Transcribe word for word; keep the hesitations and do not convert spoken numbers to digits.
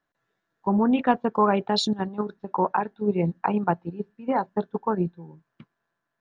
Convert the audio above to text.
Komunikatzeko gaitasuna neurtzeko hartu diren hainbat irizpide aztertuko ditugu.